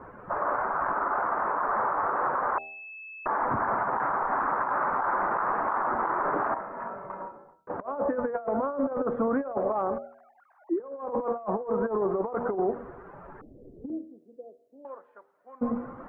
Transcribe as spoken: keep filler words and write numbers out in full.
پاتې د ارمان د سوري افغان یو ور به لاهور زیر و زبر کوو